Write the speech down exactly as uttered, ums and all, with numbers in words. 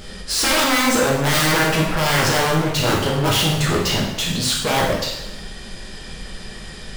Signs of a non-occupied zone were taken, wishing to attempt to describe it.